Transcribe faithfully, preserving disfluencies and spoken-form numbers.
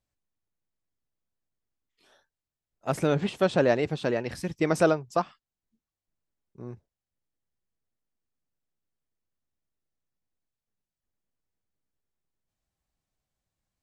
اصل ما فيش فشل، يعني ايه فشل؟ يعني خسرتي مثلا، صح؟ مم.